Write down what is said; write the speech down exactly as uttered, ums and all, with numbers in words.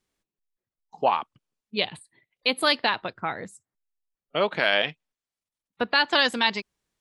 Quap. Yes. It's like that, but cars. Okay. But that's what I was imagining.